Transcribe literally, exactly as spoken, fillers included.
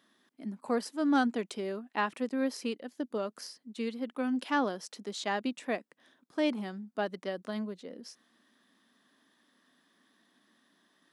In the course of a month or two, after the receipt of the books, Jude had grown callous to the shabby trick played him by the dead languages.